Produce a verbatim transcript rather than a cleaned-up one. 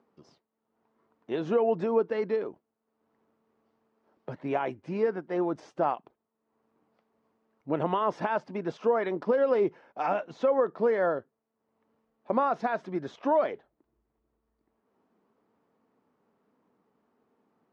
Israel will do what they do. But the idea that they would stop when Hamas has to be destroyed, and clearly, uh, so we're clear, Hamas has to be destroyed.